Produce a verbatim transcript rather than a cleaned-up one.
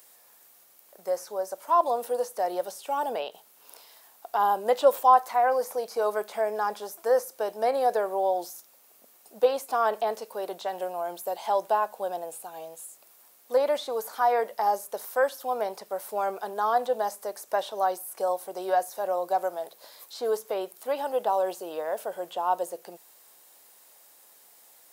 This was a problem for the study of astronomy. Uh, Mitchell fought tirelessly to overturn not just this, but many other rules based on antiquated gender norms that held back women in science. Later, she was hired as the first woman to perform a non-domestic specialized skill for the U S federal government. She was paid three hundred dollars a year for her job as a computer.